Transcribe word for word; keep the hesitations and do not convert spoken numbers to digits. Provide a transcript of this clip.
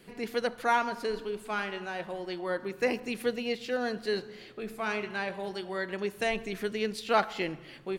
thank thee for the promises we find in thy holy word. We thank thee for the assurances we find in thy holy word, and we thank thee for the instruction we